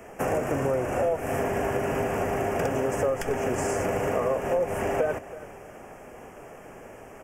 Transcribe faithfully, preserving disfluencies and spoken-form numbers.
Open going off, and the star switches are off. Back